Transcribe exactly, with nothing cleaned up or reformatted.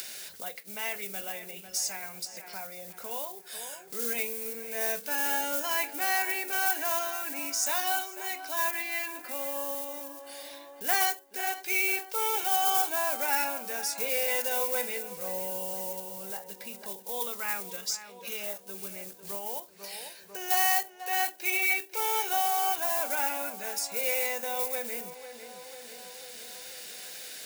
like Mary Maloney sounds the clarion call. Ring the bell like Mary Maloney, sound the clarion call. Let the people all around us hear the women roar. Let the people all around us hear the women roar. Let the people all around us hear the women